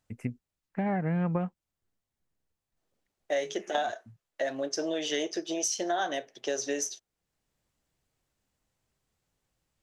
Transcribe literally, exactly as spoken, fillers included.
E tipo, caramba. É aí que tá. É muito no jeito de ensinar, né? Porque às vezes